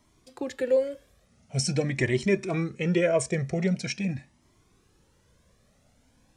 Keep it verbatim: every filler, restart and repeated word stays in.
gut gelungen. Hast du damit gerechnet, am Ende auf dem Podium zu stehen?